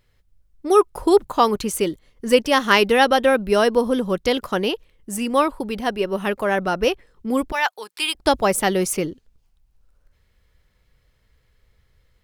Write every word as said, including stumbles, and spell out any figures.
মোৰ খুব খং উঠিছিল যেতিয়া হায়দৰাবাদৰ ব্যয়বহুল হোটেলখনে জিমৰ সুবিধা ব্যৱহাৰ কৰাৰ বাবে মোৰ পৰা অতিৰিক্ত পইচা লৈছিল।